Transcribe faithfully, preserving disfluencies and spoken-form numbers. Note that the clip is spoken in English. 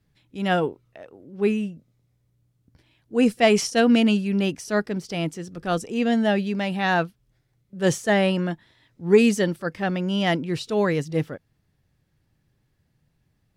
You know, we we face so many unique circumstances because even though you may have the same reason for coming in, your story is different.